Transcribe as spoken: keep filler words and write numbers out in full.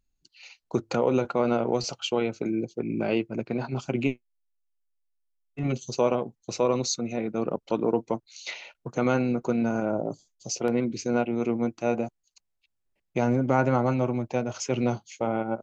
كنت هقول لك انا واثق شويه في ال- في اللعيبه، لكن احنا خارجين من خساره خساره نص نهائي دوري ابطال اوروبا، وكمان كنا خسرانين بسيناريو رومونتادا. يعني بعد ما عملنا رومونتادا خسرنا.